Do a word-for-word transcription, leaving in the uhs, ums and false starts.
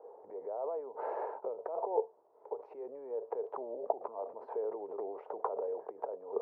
izbjegavaju. Kako ocjenjujete tu ukupnu atmosferu u društvu kada je u pitanju